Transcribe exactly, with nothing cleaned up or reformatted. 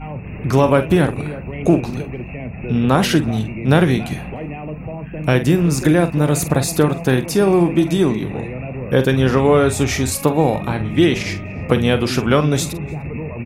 Глава первая. Куклы. Наши дни. Норвегия. Один взгляд на распростертое тело убедил его. Это не живое существо, а вещь, по неодушевленности